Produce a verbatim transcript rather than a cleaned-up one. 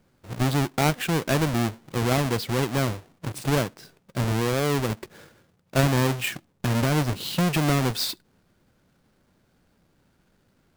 there's an actual enemy around us right now, a threat, and we're all like on edge, and that is a huge amount of s-